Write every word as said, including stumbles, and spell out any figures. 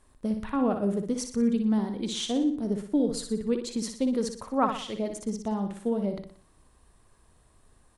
Their power over this brooding man is shown by the force with which his fingers crush against his bowed forehead.